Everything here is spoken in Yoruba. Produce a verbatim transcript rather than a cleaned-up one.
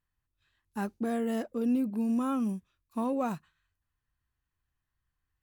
Àpẹẹrẹ onígun márùn-ún kan wà.